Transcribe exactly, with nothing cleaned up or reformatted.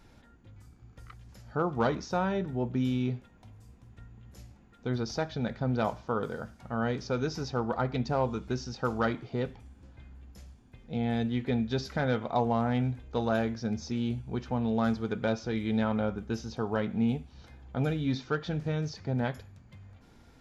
Her right side will be, there's a section that comes out further. Alright, so this is her, I can tell that this is her right hip. And you can just kind of align the legs and see which one aligns with it best, so you now know that this is her right knee. I'm going to use friction pins to connect